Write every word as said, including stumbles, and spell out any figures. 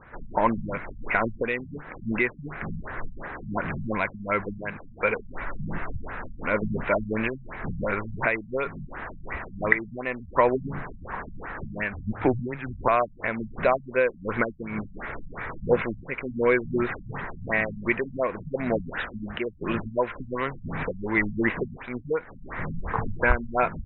on the counter engine, I'm guessing. It might be like a Nova brand, but it's an over the sub engine. So that's how you do it. So we went into problems and pulled the engine apart and we started it. It was making awful ticking noises and we didn't know what the problem was. We guessed it was a valve component, so we researched into it. Found out